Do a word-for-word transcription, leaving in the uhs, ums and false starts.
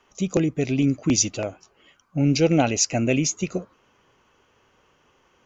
Articoli per l'Inquisitor, un giornale scandalistico